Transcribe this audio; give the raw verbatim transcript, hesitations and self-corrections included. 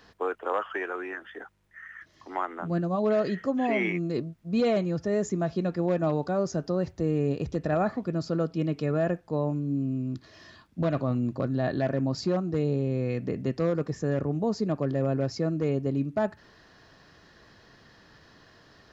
de trabajo y de la audiencia. ¿Cómo andan? Bueno, Mauro, ¿y cómo? Sí. Bien, y ustedes imagino que, bueno, abocados a todo este este trabajo que no solo tiene que ver con, bueno, con, con la, la remoción de, de, de todo lo que se derrumbó, sino con la evaluación de, del impacto